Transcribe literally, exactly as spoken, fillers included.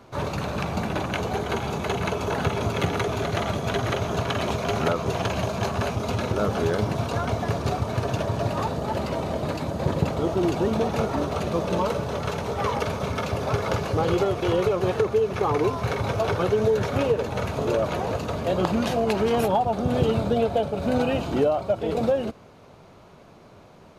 Lovely. Lovely, eh? Look at the thing, look at it. Look, come on. Maar je bent er ook in gekomen, maar die moet smeren. Ja. En dat duurt ongeveer een half uur, als het ding op temperatuur is, ja. Dat geeft om deze.